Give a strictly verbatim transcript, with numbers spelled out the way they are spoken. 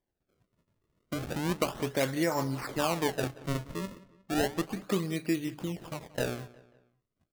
Il finit par s'établir en Islande et à Trinité, où la petite communauté viking s'installe.